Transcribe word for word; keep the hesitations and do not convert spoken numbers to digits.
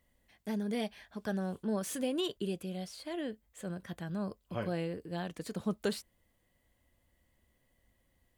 なので他のもうすでに入れていらっしゃるその方のお声があるとちょっとほっとし